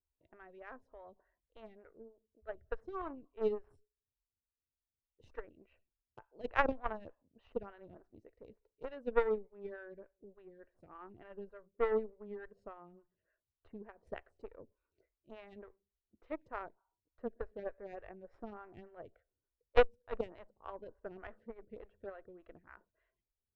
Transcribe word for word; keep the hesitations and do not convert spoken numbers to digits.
Am I the Asshole? And, like, the song is strange. Like, I don't want to shit on anyone's music taste. It is a very weird, weird song, and it is a very weird song to have sex to. And TikTok took this Reddit thread and the song and, like, it's, again, it's all that's been on my For You page for, like, a week and a half.